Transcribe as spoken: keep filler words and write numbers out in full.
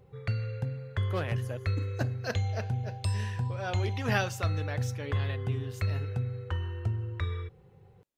Go ahead, Seth. Well, we do have some New Mexico United news, and